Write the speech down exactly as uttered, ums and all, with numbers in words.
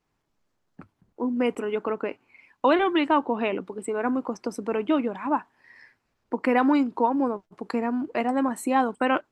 Un metro, yo creo que. Hubiera obligado a cogerlo, porque si no era muy costoso, pero yo lloraba, porque era muy incómodo, porque era, era demasiado. Pero